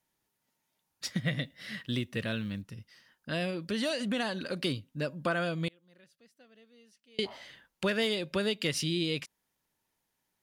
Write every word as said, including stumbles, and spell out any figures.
Literalmente. Eh, pues yo, mira, ok, para mi, mi respuesta breve es que puede, puede que sí